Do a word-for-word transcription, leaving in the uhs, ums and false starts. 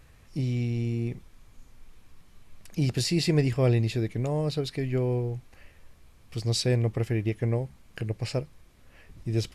Y, y pues sí, sí me dijo al inicio de que no, sabes que yo, pues no sé, no preferiría que no, que no pasara. Y después